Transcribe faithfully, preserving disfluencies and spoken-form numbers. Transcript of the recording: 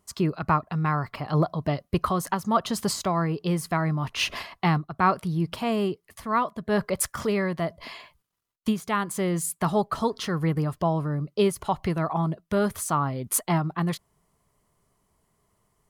you about America a little bit, because as much as the story is very much um, about the U K, throughout the book it's clear that these dances, the whole culture really of ballroom, is popular on both sides, um, and there's